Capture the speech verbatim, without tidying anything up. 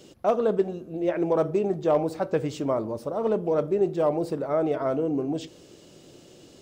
اغلب يعني مربين الجاموس حتى في شمال مصر، اغلب مربين الجاموس الان يعانون من مشكله